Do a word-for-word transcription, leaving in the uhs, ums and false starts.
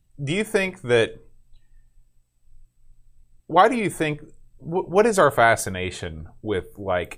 do you think that, why do you think, what is our fascination with like